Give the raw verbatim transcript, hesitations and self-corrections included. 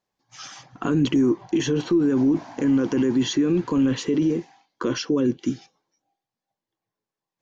Andrew hizo su debut en la televisión con la serie "Casualty".